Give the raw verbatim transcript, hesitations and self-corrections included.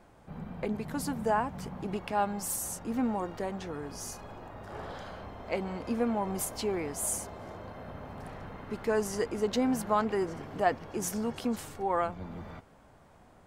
And because of that, it becomes even more dangerous and even more mysterious. Because it's a James Bond that is looking for